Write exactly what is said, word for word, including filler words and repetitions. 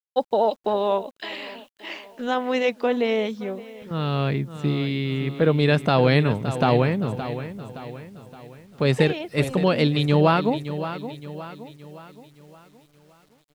Está muy de colegio. Ay, sí, pero mira, está bueno, está bueno. Puede ser, Sí, es puede ser, como el niño vago,